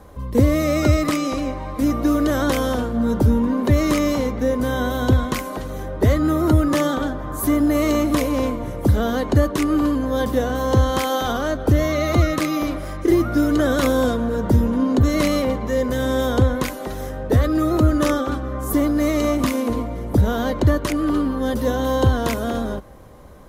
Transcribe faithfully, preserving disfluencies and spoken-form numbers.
तेरी विदुनाम धुन वेदना तेनू ना स्नेहे खाटत वडा तेरी ऋतुनाम धुन वेदना तेनू ना स्नेहे खाटत वडा।